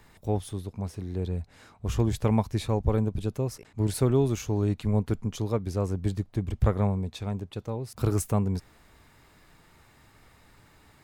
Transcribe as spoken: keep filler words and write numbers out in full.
коопсуздук маселелери, ошол үч тармакты иш алып барайын деп жатабыз. Буюрса ойлойбуз, ушул эки миң он төртүнчү жылга биз азыр бирдиктүү бир программа менен чыгайын деп жатабыз. Кыргызстанды